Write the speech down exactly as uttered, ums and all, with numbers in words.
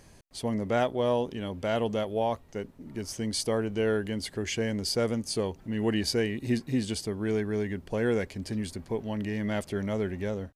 swung the bat well, you know, battled that walk that gets things started there against Crochet in the seventh. So, I mean, what do you say? He's, he's just a really, really good player that continues to put one game after another together.